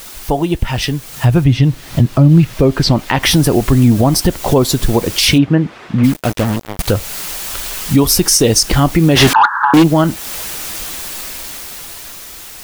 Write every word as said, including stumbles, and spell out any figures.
Follow your passion, have a vision, and only focus on actions that will bring you one step closer to what achievement you are going after. Your success can't be measured by anyone